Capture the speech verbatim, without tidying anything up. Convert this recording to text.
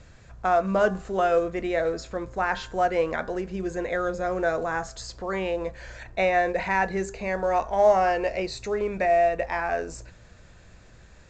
uh, mud flow videos from flash flooding. I believe he was in Arizona last spring and had his camera on a stream bed as